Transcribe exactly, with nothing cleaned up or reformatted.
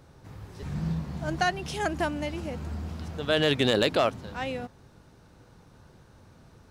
Ընտանիքի անդամների հետ։ Նվերներ գնել եք արդեն։ Այո։